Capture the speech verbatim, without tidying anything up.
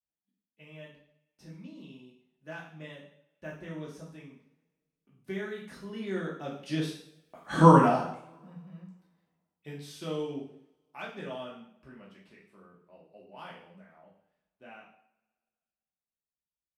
And to me, that meant that there was something very clear of just her and I. Mm-hmm. And so I've been on pretty much a kick for a, a while now that